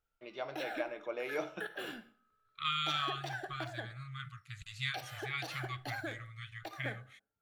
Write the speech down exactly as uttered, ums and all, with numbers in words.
Definitivamente me queda en el colegio. Ay, parce, menos mal, porque si se, si se va echando a perder uno, yo creo.